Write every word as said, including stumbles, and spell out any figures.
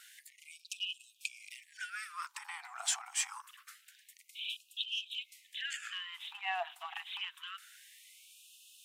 Debe tener una solución. Yo lo decía recién, ¿no?